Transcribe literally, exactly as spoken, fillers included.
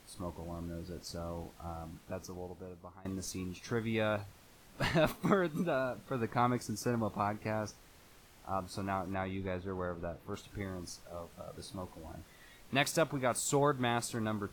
Smoke Alarm knows it. So um, that's a little bit of behind the scenes trivia for the for the Comics and Cinema podcast. Um, so now now you guys are aware of that first appearance of uh, the Smoke Alarm. Next up, we got Swordmaster number